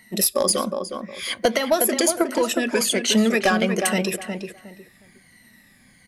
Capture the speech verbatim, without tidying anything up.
disposal. But there was but a there disproportionate was a restriction regarding the twenty